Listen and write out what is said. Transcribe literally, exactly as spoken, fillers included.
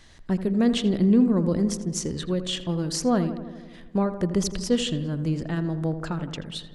I could mention innumerable instances which, although slight, mark the disposition of these amiable cottagers.